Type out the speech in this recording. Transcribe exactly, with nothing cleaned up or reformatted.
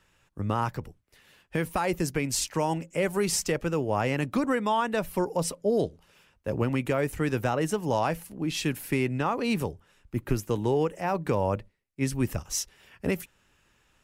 Remarkable. Her faith has been strong every step of the way, and a good reminder for us all that when we go through the valleys of life, we should fear no evil because the Lord our God is with us. And if